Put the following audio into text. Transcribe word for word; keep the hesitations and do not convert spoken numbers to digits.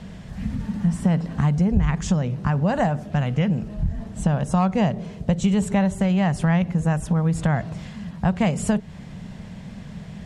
I said, I didn't actually. I would have, but I didn't. So it's all good. But you just got to say yes, right? Because that's where we start. Okay, so